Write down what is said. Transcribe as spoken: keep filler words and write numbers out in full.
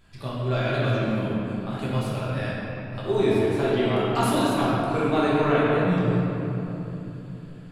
時間ぐらいあれば十分開けますからね。多いですよ、最近は。あ、そうですか。車で来られて。